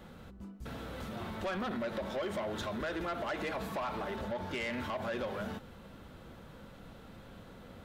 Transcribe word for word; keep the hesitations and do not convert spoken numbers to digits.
喂，乜唔係毒海浮沉咩？點解擺幾盒法泥同個鏡盒喺度嘅？